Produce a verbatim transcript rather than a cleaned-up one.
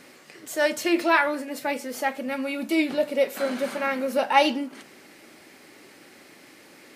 So two collaterals in the space of a second, then we do look at it from different angles. Look, Aiden